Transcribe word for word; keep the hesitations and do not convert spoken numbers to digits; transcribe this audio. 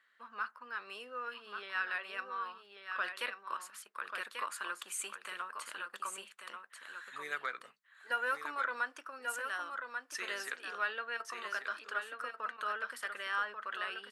más con amigos y más hablaríamos y cualquier cosa, sí, cualquier, cualquier cosa, lo que hiciste anoche, lo que comiste anoche, lo que comiste. Muy de acuerdo. Lo veo Muy como romántico en lo ese veo lado, como romántico, sí, pero igual lo veo como sí, catastrófico por todo lo que se ha creado y por la